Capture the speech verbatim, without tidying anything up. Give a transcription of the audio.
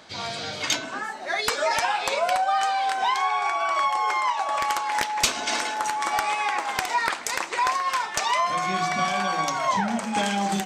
That gives Tyler a two thousand